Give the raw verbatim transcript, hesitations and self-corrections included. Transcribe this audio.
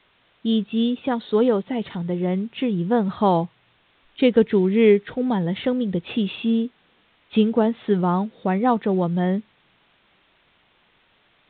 以及向所有在场的人致以问候。这个主日充满了生命的气息，尽管死亡环绕着我们。